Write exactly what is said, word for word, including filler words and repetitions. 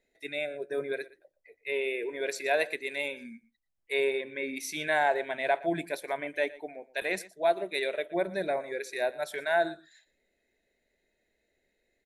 tiene de univers eh, universidades que tienen eh, medicina de manera pública, solamente hay como tres, cuatro que yo recuerde, la Universidad Nacional,